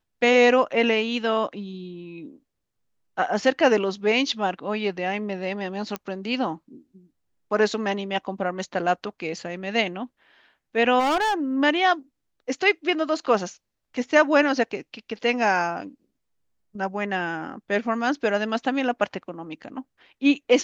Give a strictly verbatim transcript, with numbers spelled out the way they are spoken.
pero he leído y a- acerca de los benchmark, oye, de A M D me, me han sorprendido. Por eso me animé a comprarme esta laptop que es A M D, ¿no? Pero ahora, María, estoy viendo dos cosas. Que sea bueno, o sea, que, que, que tenga una buena performance, pero además también la parte económica, ¿no? Y